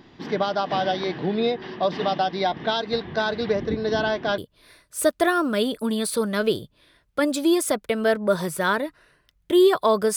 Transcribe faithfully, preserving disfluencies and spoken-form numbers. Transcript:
उसके बाद आप आ जाइए घूमिए और उसके बाद आ जाइए आप कारगिल। कारगिल बेहतरीन नज़ारा है। कारगिल सत्रहं मई उणिवीह सौ नवे, पंजवीह सेप्टेम्बर ॿ हज़ार, टीह ऑगस्ट